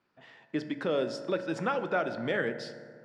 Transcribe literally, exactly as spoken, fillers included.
is because, like, it's not without its merits.